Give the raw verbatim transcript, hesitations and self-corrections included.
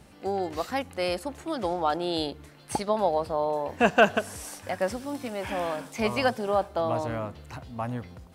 막 할 때 소품을 너무 많이 집어먹어서 약간 소품팀에서 제지가 어, 들어왔던. 맞아요. 다, 많이